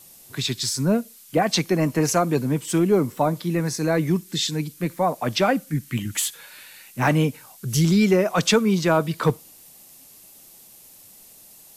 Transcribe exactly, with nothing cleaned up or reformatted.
bakış açısını. Gerçekten enteresan bir adam. Hep söylüyorum, Funky ile mesela yurt dışına gitmek falan acayip büyük bir lüks. Yani diliyle açamayacağı bir kapı